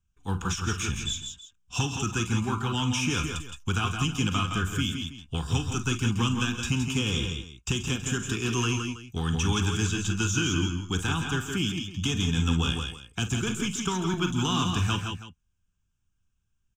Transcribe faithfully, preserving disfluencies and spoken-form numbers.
or prescriptions. Hope that they can work a long shift without thinking about their feet, or hope that they can run that ten K, take that trip to Italy, or enjoy the visit to the zoo without their feet getting in the way. At the Good Feet store, we would love to help